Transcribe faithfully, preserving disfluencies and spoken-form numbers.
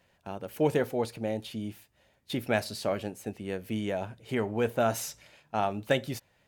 uh, the fourth Air Force Command Chief, Chief Master Sergeant Cynthia Villa, here with us. Um, thank you.